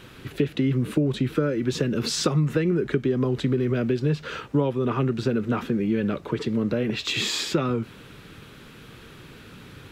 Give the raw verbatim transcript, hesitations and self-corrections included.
fifty, even forty, thirty percent of something that could be a multi-million pound business, rather than one hundred percent of nothing that you end up quitting one day. And it's just so